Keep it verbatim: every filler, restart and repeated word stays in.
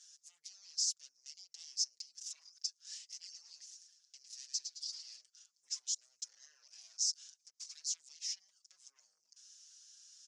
Vergilius spent many days in deep thought, and at length invented a plan which was known to all as the preservation of Rome.